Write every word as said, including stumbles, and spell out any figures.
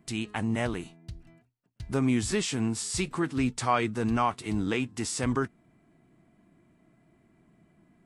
Dee and Nelly. The musicians secretly tied the knot in late December